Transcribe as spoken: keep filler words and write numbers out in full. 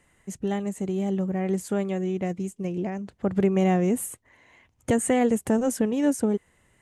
Mis planes sería lograr el sueño de ir a Disneyland por primera vez, ya sea el de Estados Unidos o el...